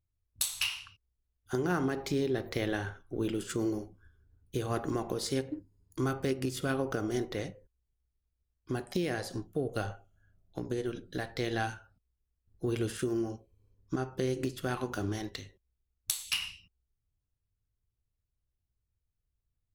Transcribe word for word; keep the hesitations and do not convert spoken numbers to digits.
Anga ma tye latela wil ocungo i ot moko cik ma pe gicwako gamente? Mathias Mpuga obedo latela wil ocungo ma pe gicwako gamente.